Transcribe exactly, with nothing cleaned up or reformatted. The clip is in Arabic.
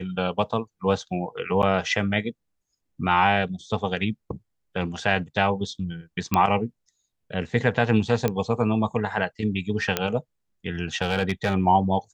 البطل اللي هو اسمه اللي هو هشام ماجد، معاه مصطفى غريب المساعد بتاعه باسم باسم عربي. الفكره بتاعت المسلسل ببساطه ان هم كل حلقتين بيجيبوا شغاله، الشغاله دي بتعمل معاهم مواقف